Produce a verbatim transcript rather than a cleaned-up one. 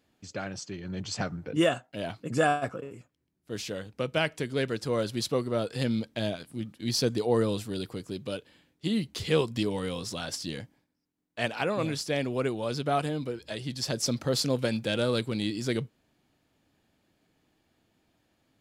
dynasty, and they just haven't been. Yeah, yeah, exactly. For sure. But back to Gleyber Torres, we spoke about him. Uh, we we said the Orioles really quickly, but he killed the Orioles last year. And I don't yeah. understand what it was about him, but he just had some personal vendetta. Like when he, he's like a